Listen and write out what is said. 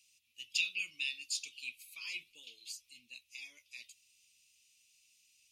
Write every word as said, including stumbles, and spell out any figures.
The juggler managed to keep five balls in the air at